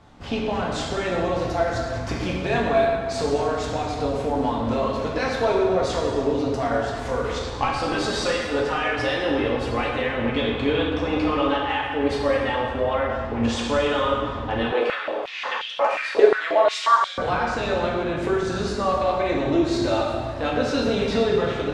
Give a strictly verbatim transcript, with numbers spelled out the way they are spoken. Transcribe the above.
Keep on spraying the wheels and tires to keep them wet so water spots don't form on those. But that's why we want to start with the wheels and tires first. All right, so this is safe for the tires and the wheels right there. And we get a good clean coat on that after we spray it down with water. We just spray it on and then we can... If you want to start, the last thing I like we did first is just knock off any of the loose stuff. Now this is the utility brush for the